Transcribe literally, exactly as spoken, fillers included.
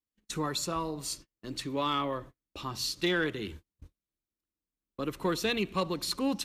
to ourselves and to our posterity. But of course, any public school